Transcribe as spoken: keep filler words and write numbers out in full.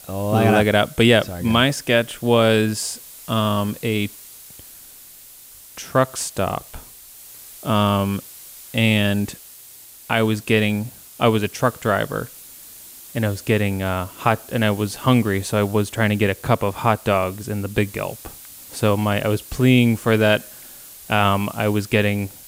Oh, I gotta look it up. But yeah, Sorry, my sketch was um, a truck stop, um, and I was getting. I was a truck driver, and I was getting uh, hot, and I was hungry, so I was trying to get a cup of hot dogs in the Big Gulp. So my I was pleading for that. Um, I was getting